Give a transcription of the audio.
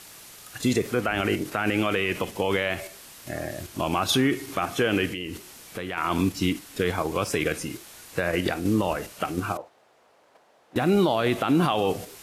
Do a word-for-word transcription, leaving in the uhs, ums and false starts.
主席都帶我哋帶領我哋讀過嘅誒羅馬書八章裏邊第廿五節最後嗰四個字，就係忍耐等候。忍耐等候